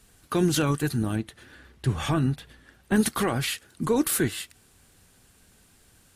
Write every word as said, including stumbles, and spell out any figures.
comes out at night to hunt and crush goldfish.